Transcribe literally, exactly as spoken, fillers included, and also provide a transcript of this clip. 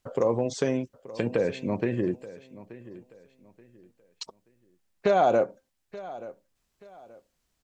aprovam sem, sem teste, não tem jeito. Cara,